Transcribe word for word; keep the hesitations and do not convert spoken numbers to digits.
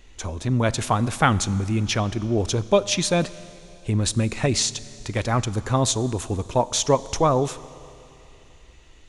told him where to find the fountain with the enchanted water, but she said he must make haste to get out of the castle before the clock struck twelve.